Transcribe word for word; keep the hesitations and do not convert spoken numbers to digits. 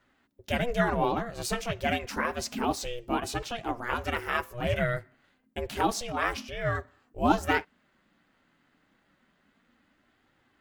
Getting Darren Waller is essentially getting Travis Kelce, but essentially a round and a half later. And Kelce last year was that